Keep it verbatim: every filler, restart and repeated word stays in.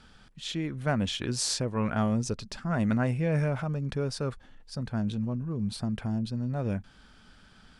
She vanishes several hours at a time, and I hear her humming to herself, sometimes in one room, sometimes in another.